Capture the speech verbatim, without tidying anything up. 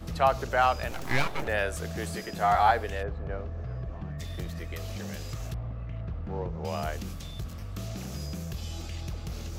We talked about an Ibanez acoustic guitar. Ibanez, you know, acoustic instrument worldwide.